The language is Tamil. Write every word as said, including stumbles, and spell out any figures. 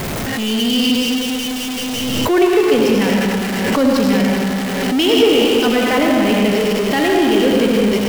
குனிந்து கெஞ்சினாள், கொஞ்சினாள். மேலே அவள் தலை மறைந்தது. தலையில் ஏதோ தெரிந்தது.